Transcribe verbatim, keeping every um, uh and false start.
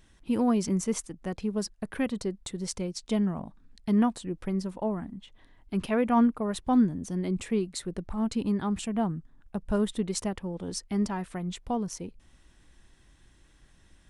He always insisted that he was accredited to the States General and not to the Prince of Orange, and carried on correspondence and intrigues with the party in Amsterdam, opposed to the stadholder's anti-French policy.